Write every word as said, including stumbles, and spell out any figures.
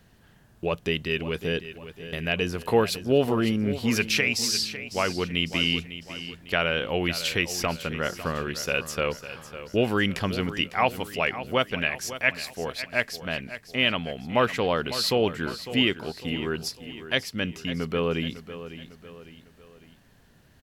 what they did with it, and that is, of course, Wolverine. He's a chase. Why wouldn't he be? Gotta always chase something right from every set. So Wolverine comes in with the Alpha Flight, Weapon X, X-Force, X-Men, Animal, Martial Artist, Soldier, Vehicle keywords, X-Men team ability,